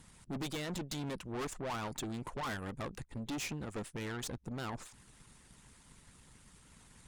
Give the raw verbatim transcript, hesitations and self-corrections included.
we began to deem it worthwhile to inquire about the condition of affairs at the mouth.